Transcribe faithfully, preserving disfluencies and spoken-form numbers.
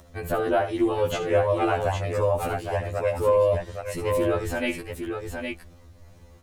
Hiru txandela gala eta hemengo familiak, hemengo zinefiloak izanik,